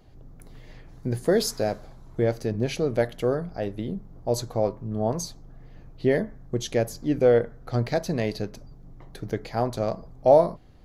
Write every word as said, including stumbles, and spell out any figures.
In the first step, we have the initial vector I V, also called nonce, here, which gets either concatenated to the counter or